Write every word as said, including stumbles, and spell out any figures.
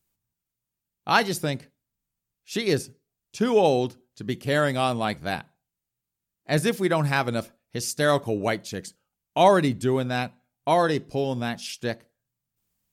I just think she is too old to be carrying on like that. As if we don't have enough hysterical white chicks already doing that, already pulling that shtick.